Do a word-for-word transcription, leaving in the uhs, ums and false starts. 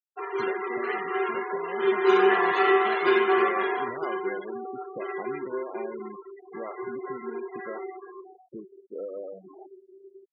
warum ist der andere ein ja, mittelmäßiger bis äh,